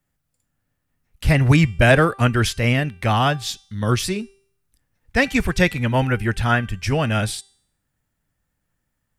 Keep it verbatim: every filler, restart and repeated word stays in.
Can we better understand God's mercy? Thank you for taking a moment of your time to join us.